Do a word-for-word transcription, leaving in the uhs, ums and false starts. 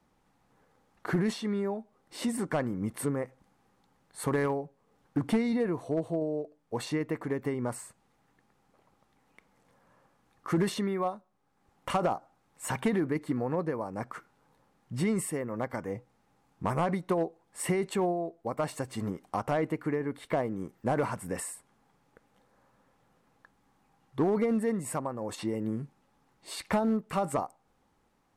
苦しみを静かに見つめ、それを受け入れる方法を教えてくれています。苦しみはただ避けるべきものではなく、人生の中で学びと成長を私たちに与えてくれる機会になるはずです。道元禅師様の教えに、士官多座